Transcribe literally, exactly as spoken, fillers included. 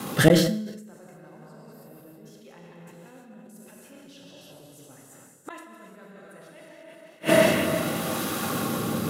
Brechen ist aber genauso erforderlich wie eine entlarvende bis pathetische Ausdrucksweise. Meistens